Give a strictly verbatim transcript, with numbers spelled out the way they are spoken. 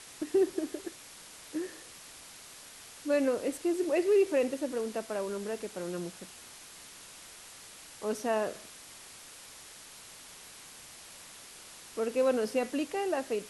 Bueno, es que es, es muy diferente esa pregunta para un hombre que para una mujer. O sea, porque bueno, si aplica el afeit-